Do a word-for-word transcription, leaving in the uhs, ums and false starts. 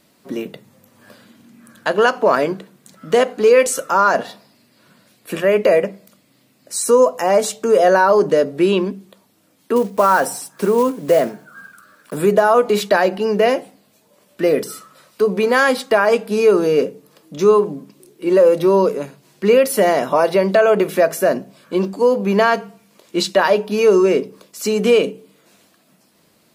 Plate. अगला point, the plates are flatted so as to allow the beam to pass through them without striking the plates। तो बिना strike किए हुए जो जो प्लेट्स हैं हॉरिजॉन्टल और डिफ्लेक्शन, इनको बिना स्ट्राइक किए हुए सीधे